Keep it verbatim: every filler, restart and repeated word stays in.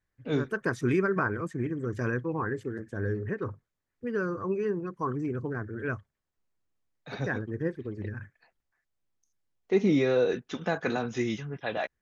À, Ừ. tất cả xử lý văn bản nó xử lý được rồi, trả lời câu hỏi nó xử trả lời hết rồi. Bây giờ ông nghĩ nó còn cái gì nó không làm được nữa đâu, tất cả là người hết rồi còn gì nữa. Thế thì ờ, chúng ta cần làm gì trong cái thời đại